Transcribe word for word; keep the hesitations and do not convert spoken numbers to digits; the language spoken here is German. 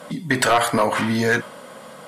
betrachten auch wir